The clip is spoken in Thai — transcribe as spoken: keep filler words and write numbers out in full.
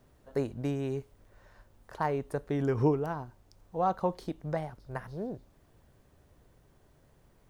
ติดีใครจะไปรู้ล่ะว่าเขาคิดแบบนั้น